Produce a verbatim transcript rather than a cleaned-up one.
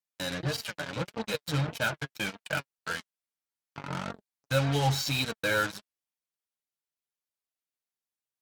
and in his turn, which we'll get to in chapter two, chapter three, uh, then we'll see that there's